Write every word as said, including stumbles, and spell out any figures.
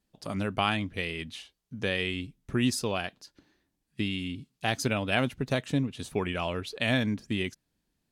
on their buying page, they pre-select the accidental damage protection, which is forty dollars, and the